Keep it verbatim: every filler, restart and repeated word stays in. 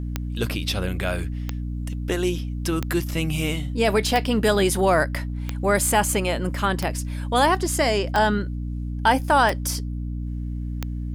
look at each other and go, did Billy do a good thing here? Yeah, we're checking Billy's work. We're assessing it in context. Well, I have to say, um, I thought